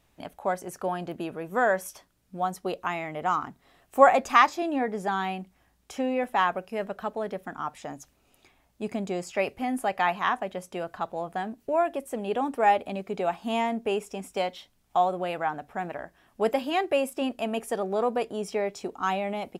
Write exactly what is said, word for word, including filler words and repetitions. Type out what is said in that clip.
Of course, it's going to be reversed once we iron it on. For attaching your design to your fabric, you have a couple of different options. You can do straight pins like I have, I just do a couple of them, or get some needle and thread and you could do a hand basting stitch all the way around the perimeter. With the hand basting, it makes it a little bit easier to iron it